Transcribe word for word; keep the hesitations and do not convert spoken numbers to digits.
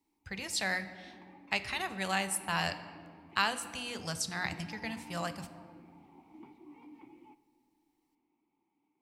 producer, I kind of realized that as the listener, I think you're going to feel like a